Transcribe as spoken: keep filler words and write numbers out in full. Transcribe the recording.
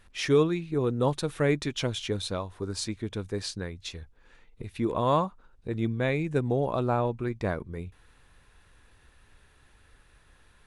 Surely you are not afraid to trust yourself with a secret of this nature. If you are, then you may the more allowably doubt me.